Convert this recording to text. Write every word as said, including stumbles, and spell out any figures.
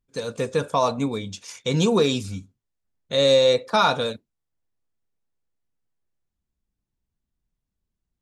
Até ter falado New Age. É New Wave. É, cara,